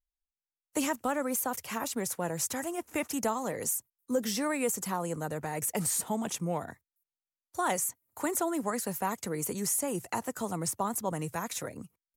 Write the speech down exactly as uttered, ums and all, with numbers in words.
They have buttery soft cashmere sweaters starting at fifty dollars, luxurious Italian leather bags, and so much more. Plus, Quince only works with factories that use safe, ethical, and responsible manufacturing.